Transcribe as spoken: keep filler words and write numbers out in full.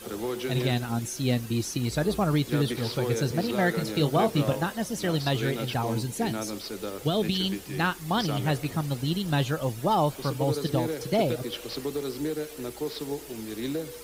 and again on C N B C. So I just want to read through this real quick. It says, many Americans feel wealthy, but not necessarily measure it in dollars and cents. Well-being, not money, has become the leading measure of wealth for most adults today.